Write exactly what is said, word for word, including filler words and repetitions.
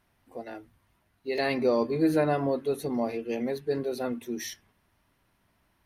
کنم یه رنگ آبی بزنم و دوتا ماهی قرمز بندازم توش.